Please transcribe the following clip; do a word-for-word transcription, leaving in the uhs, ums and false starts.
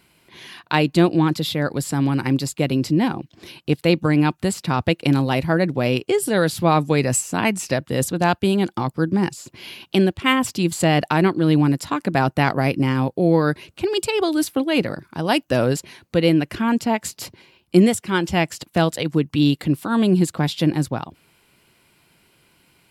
I don't want to share it with someone I'm just getting to know. If they bring up this topic in a lighthearted way, is there a suave way to sidestep this without being an awkward mess? In the past, you've said, I don't really want to talk about that right now, or can we table this for later? I like those, but in the context, in this context, felt it would be confirming his question as well.